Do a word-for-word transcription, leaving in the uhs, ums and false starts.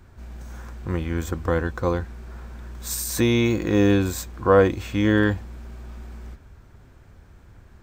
Let me use a brighter color. C is right here.